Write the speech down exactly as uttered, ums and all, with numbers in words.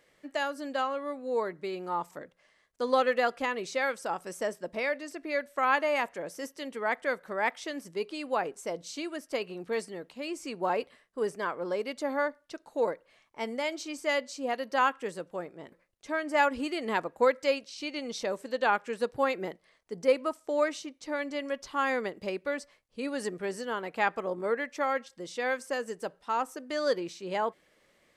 one thousand dollars reward being offered. The Lauderdale County Sheriff's Office says the pair disappeared Friday after Assistant Director of Corrections Vicki White said she was taking prisoner Casey White, who is not related to her, to court. And then she said she had a doctor's appointment. Turns out he didn't have a court date. She didn't show for the doctor's appointment. The day before she turned in retirement papers, he was in prison on a capital murder charge. The sheriff says it's a possibility she helped.